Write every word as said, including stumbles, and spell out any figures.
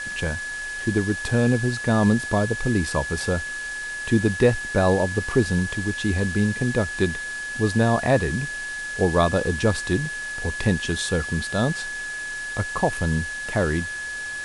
to the return of his garments by the police officer, to the death bell of the prison to which he had been conducted, was now added, or rather adjusted, portentous circumstance, a coffin carried